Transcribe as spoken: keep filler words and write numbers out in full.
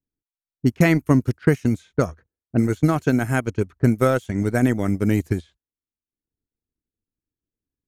He came from patrician stock and was not in the habit of conversing with anyone beneath his